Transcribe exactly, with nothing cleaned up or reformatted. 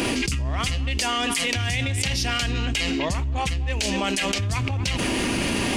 Rock the dance in any session. Rock up the woman, now rock up the